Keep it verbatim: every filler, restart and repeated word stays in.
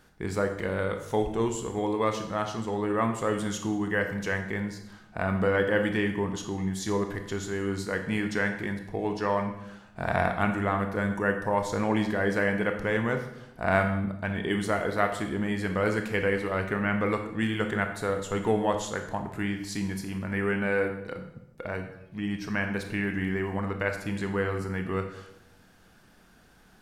there's like uh, photos of all the Welsh internationals all the way around. So I was in school with Gethin Jenkins, um, but like every day you go into school and you see all the pictures. There was like Neil Jenkins, Paul John, uh, Andrew Lamington, Greg Pross, and all these guys I ended up playing with. Um, and it was it was absolutely amazing. But as a kid, I, was, I can remember look, really looking up to. So I go and watch like Pontypridd senior team, and they were in a, a, a really tremendous period. Really, they were one of the best teams in Wales, and they were